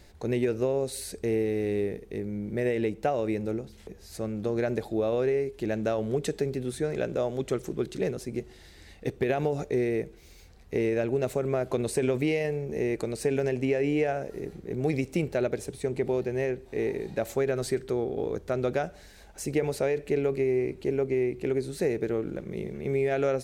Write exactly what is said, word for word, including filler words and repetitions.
Con ellos dos eh, eh, me he deleitado viéndolos. Son dos grandes jugadores que le han dado mucho a esta institución y le han dado mucho al fútbol chileno. Así que esperamos eh, eh, de alguna forma conocerlos bien, eh, conocerlo en el día a día. Eh, es muy distinta a la percepción que puedo tener eh, de afuera, ¿no es cierto?, o estando acá. Así que vamos a ver qué es lo que, qué es lo que, qué es lo que sucede. Pero la, mi, mi valoración